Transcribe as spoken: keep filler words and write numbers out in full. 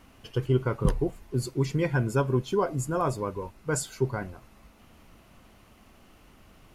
"Jeszcze kilka kroków, z uśmiechem zawróciła i znalazła go, bez szukania."